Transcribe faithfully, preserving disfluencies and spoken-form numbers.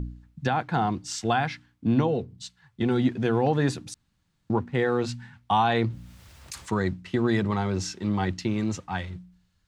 dot com slash Knowles. You know, you, there are all these repairs. I, for a period when I was in my teens, I